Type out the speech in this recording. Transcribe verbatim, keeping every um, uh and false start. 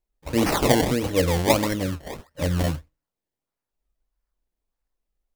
These courses where they run in and, and then